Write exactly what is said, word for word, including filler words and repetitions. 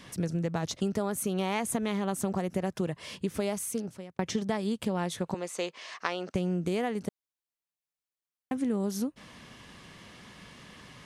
esse mesmo debate. Então, assim, é essa a minha relação com a literatura. E foi assim, foi a partir daí que eu acho que eu comecei a entender a literatura. Maravilhoso.